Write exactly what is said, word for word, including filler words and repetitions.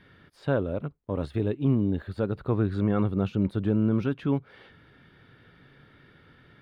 Seller oraz wiele innych zagadkowych zmian w naszym codziennym życiu